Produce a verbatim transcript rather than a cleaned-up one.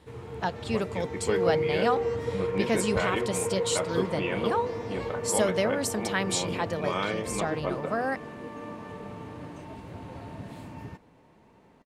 a cuticle to a nail because you have to stitch through the nail. So there were some times she had to like keep starting over.